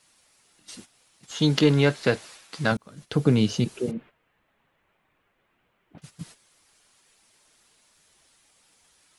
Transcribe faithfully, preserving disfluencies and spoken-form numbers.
し真剣にやってたやつってなんか、特に真剣に。